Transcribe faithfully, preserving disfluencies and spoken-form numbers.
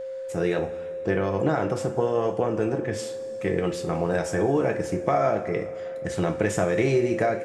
sea, digamos. Pero nada, entonces puedo, puedo entender que es, que es una moneda segura, que sí paga, que es una empresa verídica,